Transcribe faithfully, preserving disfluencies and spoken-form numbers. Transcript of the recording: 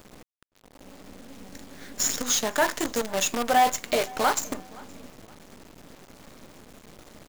Слушай, а как ты думаешь, мой братик Эд классный?